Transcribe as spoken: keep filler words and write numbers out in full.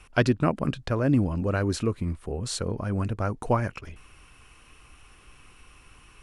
I did not want to tell anyone what I was looking for, so I went about quietly.